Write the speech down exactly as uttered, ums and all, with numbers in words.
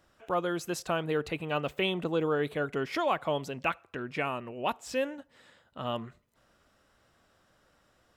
Brothers. This time they are taking on the famed literary characters Sherlock Holmes and Doctor John Watson. Um,